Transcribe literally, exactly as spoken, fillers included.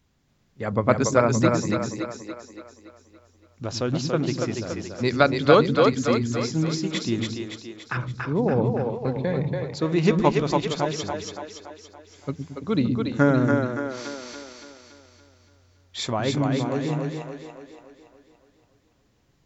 Ja, aber was ja, ist daran sexy? Was soll nicht beim sexy sein? Nee, was bedeutet sexy? Das ist ein Musikstil. Ach so, okay. So wie Hip-Hop, das nicht scheiße ist. Goodie, goodie. Schweigen, Schweigen.